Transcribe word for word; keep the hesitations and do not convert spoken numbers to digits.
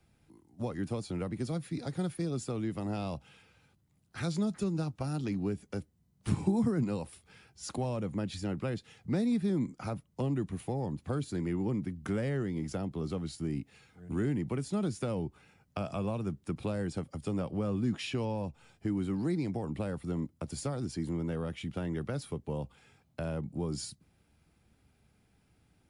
what you're touching on there, because I feel, I kind of feel as though Louis van Gaal has not done that badly with a poor enough squad of Manchester United players, many of whom have underperformed. Personally, I mean, one the glaring example is obviously Rooney, Rooney but it's not as though uh, a lot of the, the players have, have done that well. Luke Shaw, who was a really important player for them at the start of the season when they were actually playing their best football, uh, was